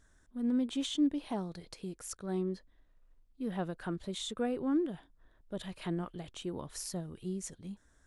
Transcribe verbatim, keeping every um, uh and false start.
When the magician beheld it, he exclaimed, "You have accomplished a great wonder, but I cannot let you off so easily."